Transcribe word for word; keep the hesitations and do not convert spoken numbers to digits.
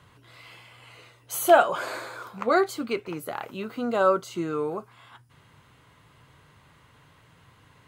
So, where to get these at? You can go to